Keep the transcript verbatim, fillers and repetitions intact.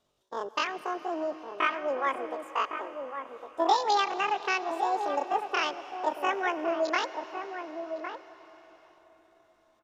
and found something he probably wasn't expecting. Today we have another conversation, but this time it's someone who we might, someone who we might